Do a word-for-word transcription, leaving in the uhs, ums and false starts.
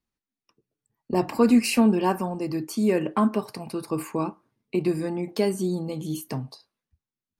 La production de lavande et de tilleul importante autrefois est devenue quasi inexistante.